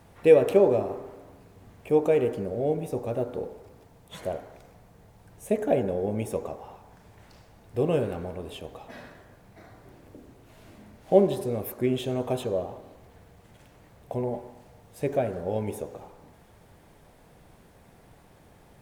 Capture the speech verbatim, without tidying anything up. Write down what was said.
では今日が教会歴の大晦日だとしたら、世界の大晦日はどのようなものでしょうか。本日の福音書の箇所は、この世界の大晦日、